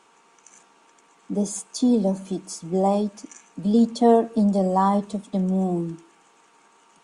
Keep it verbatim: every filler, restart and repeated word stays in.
The steel of its blade glittered in the light of the moon.